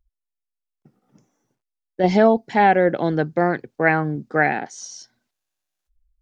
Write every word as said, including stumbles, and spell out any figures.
The hail pattered on the burnt brown grass.